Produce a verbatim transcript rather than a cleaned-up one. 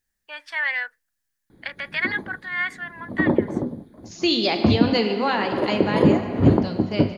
Qué chévere. Este, ¿tienen la oportunidad de subir montañas? Sí, aquí donde vivo hay, hay varias, entonces